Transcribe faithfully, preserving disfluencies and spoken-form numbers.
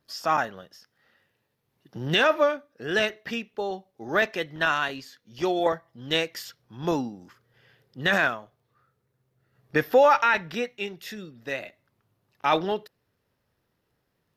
silence. Never let people recognize your next move. Now, before I get into that, I want